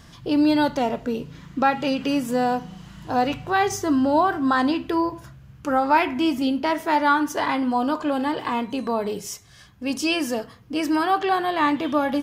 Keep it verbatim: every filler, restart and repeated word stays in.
immunotherapy, but it is uh, uh, requires more money to provide these interferons and monoclonal antibodies, which is uh, these monoclonal antibodies